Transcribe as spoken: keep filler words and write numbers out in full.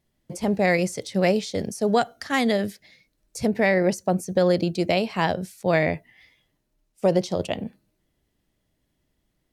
temporary situation. So what kind of temporary responsibility do they have for, for the children?